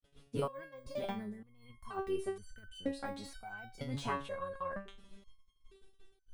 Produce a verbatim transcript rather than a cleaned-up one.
The ornamented and illuminated copies of the scriptures are described in the chapter on art.